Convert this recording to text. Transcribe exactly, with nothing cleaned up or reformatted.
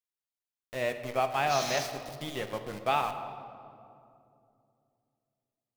Uh, vi var mig og Mads med familie var på en bar.